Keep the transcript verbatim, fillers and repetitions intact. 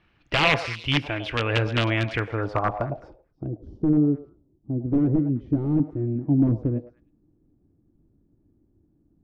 Dallas's defense really has no answer for this offense. Like, sure, like they're hitting shots and almost at it.